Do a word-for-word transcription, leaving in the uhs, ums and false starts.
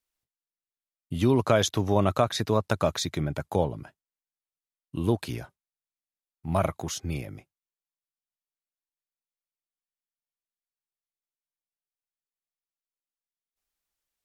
Julkaistu vuonna kaksituhattakaksikymmentäkolme. Lukija Markus Niemi.